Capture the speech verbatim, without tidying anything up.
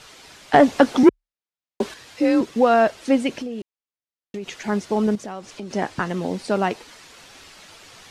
a, a group of people who were physically to transform themselves into animals. So like